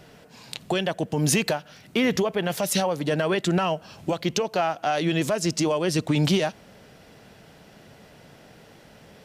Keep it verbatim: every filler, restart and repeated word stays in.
kwenda kupumzika, ili tuwape nafasi hawa vijana wetu nao wakitoka uh, university waweze kuingia